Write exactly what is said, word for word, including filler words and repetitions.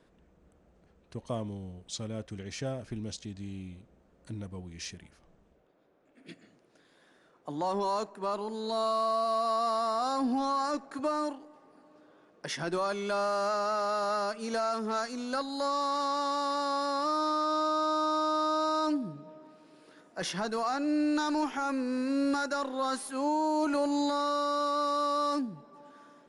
تقام صلاة العشاء في المسجد النبوي الشريف. الله أكبر الله أكبر، أشهد أن لا إله إلا الله، أشهد أن محمدًا رسول الله.